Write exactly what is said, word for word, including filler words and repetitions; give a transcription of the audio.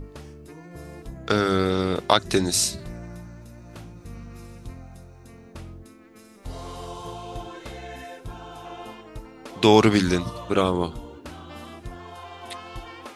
Ee, Akdeniz. Doğru bildin. Bravo.